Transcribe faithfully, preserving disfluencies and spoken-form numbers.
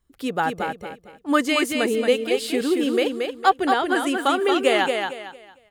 کی بات ہے، مجھے اس مہینے کے شروع ہی میں اپنا وظیفہ مل گیا۔